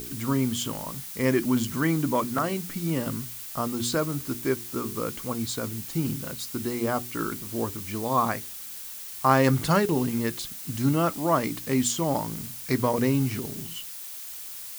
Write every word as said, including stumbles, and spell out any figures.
dream song, and it was dreamed about nine p.m. on the seventh to fifth of uh, twenty seventeen. That's the day after the fourth of July. I am titling it, Do Not Write a Song About Angels.